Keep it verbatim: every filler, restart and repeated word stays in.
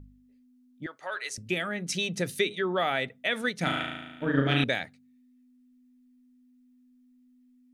Your part is guaranteed to fit your ride every time or your money back.